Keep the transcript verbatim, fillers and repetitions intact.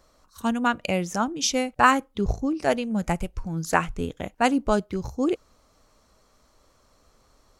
خانومم ارضا میشه. بعد دخول داریم مدت پانزده دقیقه، ولی با دخول